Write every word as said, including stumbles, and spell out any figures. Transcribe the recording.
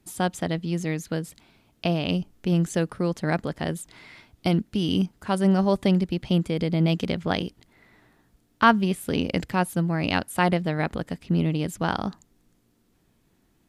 subset of users was A, being so cruel to replicas, and B, causing the whole thing to be painted in a negative light. Obviously, it caused some worry outside of the replica community as well.